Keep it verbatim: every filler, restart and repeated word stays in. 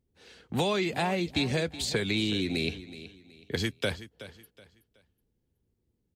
Voi äiti höpsöliini. Ja sitten